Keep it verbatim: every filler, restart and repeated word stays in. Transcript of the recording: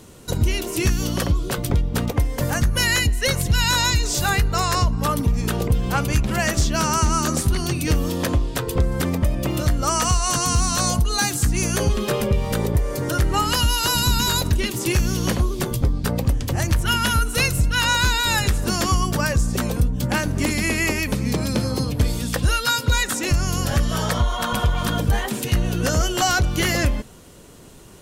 Gives you and makes His face shine upon you and be gracious to you. The Lord bless you. The Lord gives you and turns His face towards you and gives you peace. The Lord bless you. The Lord bless you. The Lord gives.